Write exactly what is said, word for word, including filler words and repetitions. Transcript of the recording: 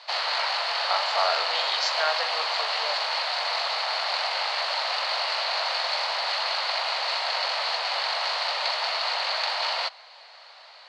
How far away is Northern Road from here?